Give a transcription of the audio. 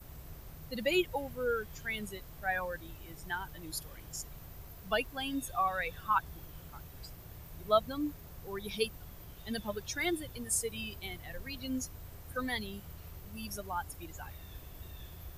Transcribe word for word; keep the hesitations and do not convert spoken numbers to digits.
The debate over transit priority is not a new story in the city. Bike lanes are a hot point for Congress. You love them or you hate them. And the public transit in the city and outer regions, for many, leaves a lot to be desired.